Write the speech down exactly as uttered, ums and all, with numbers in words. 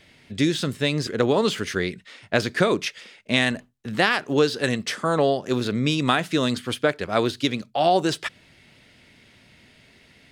do some things at a wellness retreat as a coach. And that was an internal, it was a me, my feelings perspective. I was giving all this